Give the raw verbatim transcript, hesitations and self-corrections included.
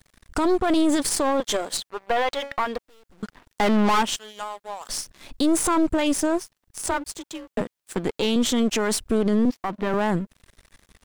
Companies of soldiers were billeted on the paper, and martial law was, in some places, substituted for the ancient jurisprudence of the realm.